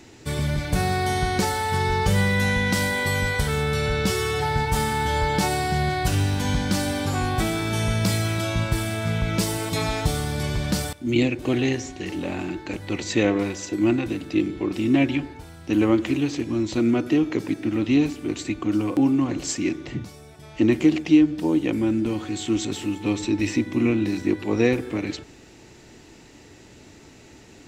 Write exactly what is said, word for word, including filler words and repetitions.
Miércoles de la catorceava semana del tiempo ordinario del Evangelio según San Mateo, capítulo diez, versículo uno al siete. En aquel tiempo, llamando Jesús a sus doce discípulos, les dio poder para